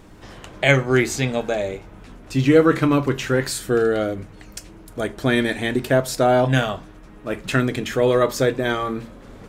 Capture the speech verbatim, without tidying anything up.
every single day. Did you ever come up with tricks for, uh, like, playing it handicap style? No. Like, turn the controller upside down,